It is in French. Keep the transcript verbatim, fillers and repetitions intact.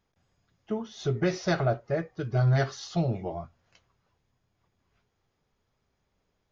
Tous baissèrent la tête d'un air sombre.